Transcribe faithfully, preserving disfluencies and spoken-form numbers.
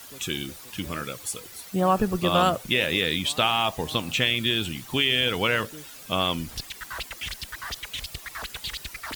to two hundred episodes. Yeah, a lot of people give um, up. Yeah, yeah. You stop or something changes or you quit or whatever. Um,